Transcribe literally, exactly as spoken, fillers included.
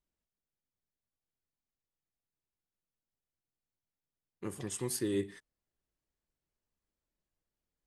Euh, Franchement, c'est